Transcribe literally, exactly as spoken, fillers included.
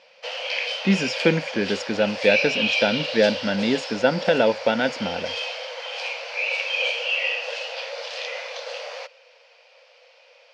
Dieses Fünftel des Gesamtwerkes entstand während Manets gesamter Laufbahn als Maler.